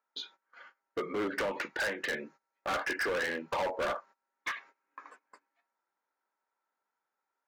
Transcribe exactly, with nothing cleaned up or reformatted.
but moved on to painting after joining Cobra.